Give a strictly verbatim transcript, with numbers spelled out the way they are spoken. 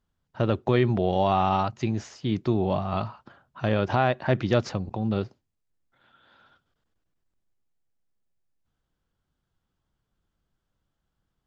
它的规模啊、精细度啊，还有它还还比较成功的。